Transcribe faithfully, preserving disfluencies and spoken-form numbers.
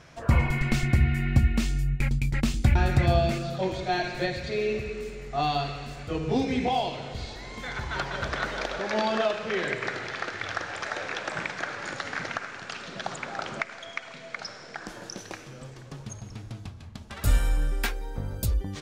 I'm uh, Coach Scott's best team, uh, the Booby Ballers. Come on up here.